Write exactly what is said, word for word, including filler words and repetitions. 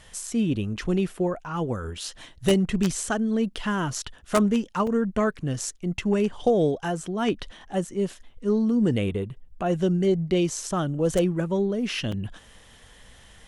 exceeding twenty-four hours, then to be suddenly cast from the outer darkness into a hole as light as if illuminated by the midday sun was a revelation.